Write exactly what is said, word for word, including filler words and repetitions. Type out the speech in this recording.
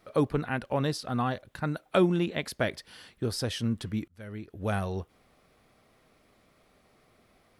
open and honest, and I can only expect your session to be very well.